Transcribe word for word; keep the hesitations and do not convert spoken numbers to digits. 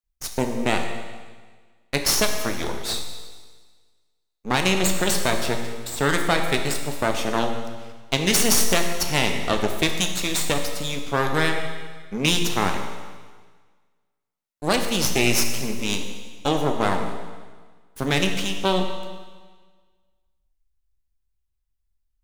spend net, except for yours. My name is Chris Fetchick, Certified Fitness Professional, and this is step ten of the fifty-two Steps to You program, Me Time. Life these days can be overwhelming. For many people,